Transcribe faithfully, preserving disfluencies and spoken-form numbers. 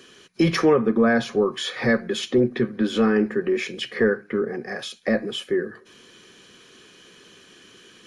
Each one of the glassworks have distinctive design traditions, character, and atmosphere.